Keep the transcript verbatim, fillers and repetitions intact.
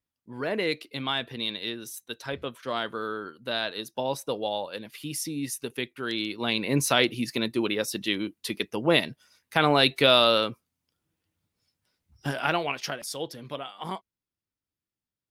Reddick, in my opinion, is the type of driver that is balls to the wall. And if he sees the victory lane in sight, he's going to do what he has to do to get the win. Kind of like, uh, I don't want to try to insult him, but uh,